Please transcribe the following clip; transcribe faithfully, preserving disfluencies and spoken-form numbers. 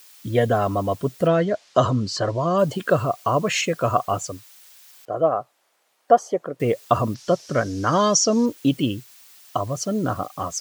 यदा मम पुत्राय अहं सर्वाधिकः आवश्यकः आसं तदा तस्य कृते अहं तत्र नासम् इति अवसन्नः आसम्।